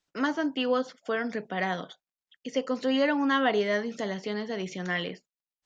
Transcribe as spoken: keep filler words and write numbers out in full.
más antiguos fueron reparados, y se construyeron una variedad de instalaciones adicionales.